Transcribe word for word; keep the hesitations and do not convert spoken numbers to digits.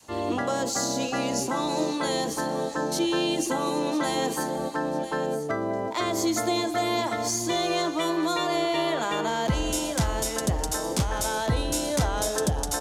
but she's homeless, she's homeless. As she stands there singing for money, la la dee, la dee, la, la dee, la dee, la.